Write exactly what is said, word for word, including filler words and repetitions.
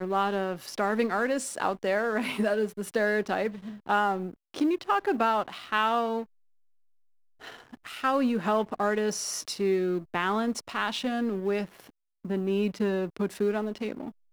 a lot of starving artists out there, right? That is the stereotype. Um, can you talk about how how you help artists to balance passion with the need to put food on the table?